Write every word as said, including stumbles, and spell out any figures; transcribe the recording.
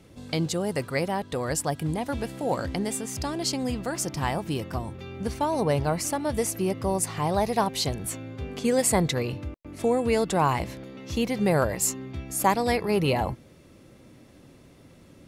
Enjoy the great outdoors like never before in this astonishingly versatile vehicle. The following are some of this vehicle's highlighted options: keyless entry, four-wheel drive, heated mirrors, satellite radio,